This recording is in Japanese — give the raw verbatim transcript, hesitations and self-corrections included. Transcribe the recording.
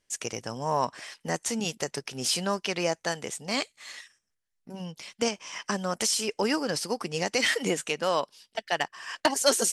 ですけれども、夏に行った時にシュノーケルやったんですね。うん。で、あの、私、泳ぐのすごく苦手なんですけど、だから、あ、そうそう、